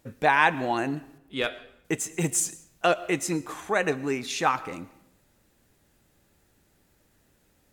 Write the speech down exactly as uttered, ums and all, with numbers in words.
bad one. Yep. It's it's uh, it's incredibly shocking.